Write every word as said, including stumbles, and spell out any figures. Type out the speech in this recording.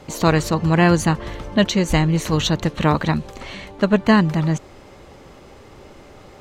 iz Torresovog Moreuza, na čijoj zemlji slušate program. Dobar dan, danas